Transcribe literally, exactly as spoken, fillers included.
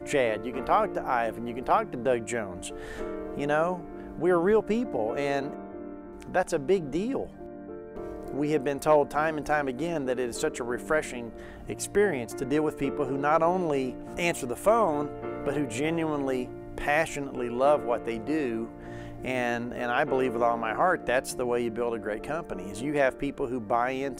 Chad, you can talk to Ivan, you can talk to Doug Jones. You know, we're real people, and that's a big deal. We have been told time and time again that it is such a refreshing experience to deal with people who not only answer the phone, but who genuinely, passionately love what they do. And, and I believe with all my heart that's the way you build a great company, is you have people who buy into